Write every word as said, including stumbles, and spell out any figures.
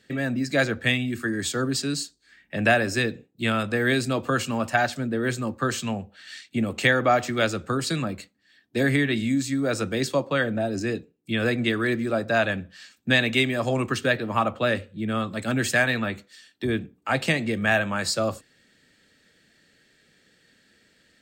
Hey man, these guys are paying you for your services, and that is it. You know, there is no personal attachment. There is no personal, you know, care about you as a person. Like, they're here to use you as a baseball player, and that is it. You know, they can get rid of you like that. And man, it gave me a whole new perspective on how to play, you know, like understanding like, dude, I can't get mad at myself.